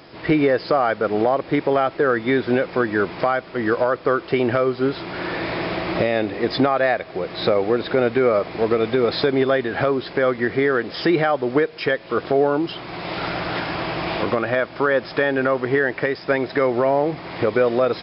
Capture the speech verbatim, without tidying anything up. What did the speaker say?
P S I, but a lot of people out there are using it for your five for your R thirteen hoses, and it's not adequate. So we're just going to do a we're going to do a simulated hose failure here and see how the whip check performs. We're going to have Fred standing over here in case things go wrong. He'll be able to let us